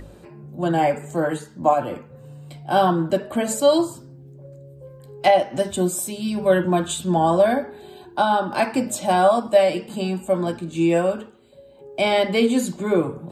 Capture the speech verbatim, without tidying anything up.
when I first bought it. Um, the crystals at, that you'll see were much smaller. Um, I could tell that it came from like a geode, and they just grew.